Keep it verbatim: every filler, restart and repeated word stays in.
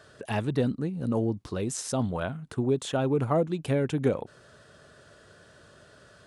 Evidently an old place somewhere to which I would hardly care to go.